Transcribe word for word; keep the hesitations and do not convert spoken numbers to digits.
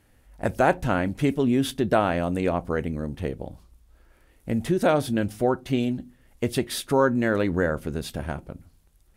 At that time, people used to die on the operating room table. In two thousand fourteen, it's extraordinarily rare for this to happen.